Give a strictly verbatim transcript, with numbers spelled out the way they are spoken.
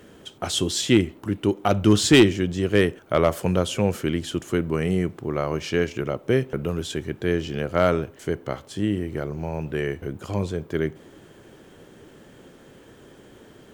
associé, plutôt adossé, je dirais, à la Fondation Félix Houphouët-Boigny pour la recherche de la paix, dont le secrétaire général fait partie également des grands intellectuels.